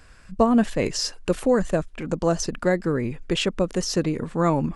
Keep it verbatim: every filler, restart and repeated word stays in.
Boniface, the fourth after the Blessed Gregory, Bishop of the city of Rome,